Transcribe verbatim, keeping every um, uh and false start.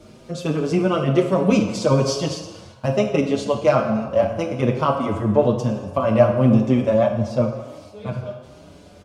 But it was even on a different week, so it's just, I think they just look out and I think they get a copy of your bulletin and find out when to do that. And so,